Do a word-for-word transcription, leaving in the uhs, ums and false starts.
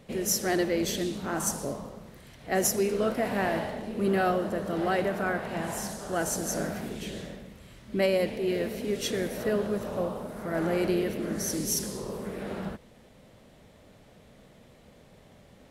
this renovation possible. As we look ahead, we know that the light of our past blesses our future. May it be a future filled with hope for Our Lady of Mercy School.